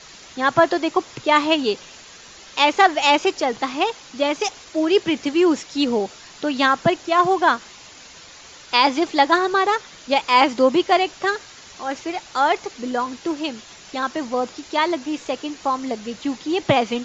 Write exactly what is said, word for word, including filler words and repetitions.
यहाँ पर तो देखो क्या है, ये ऐसा ऐसे चलता है जैसे पूरी पृथ्वी उसकी हो। तो यहाँ पर क्या होगा, एज इफ लगा हमारा, या एज दो भी करेक्ट था, और फिर अर्थ बिलोंग टू हिम। यहाँ पे वर्ब की क्या लग गई, सेकंड फॉर्म लग गई, क्योंकि ये प्रेजेंट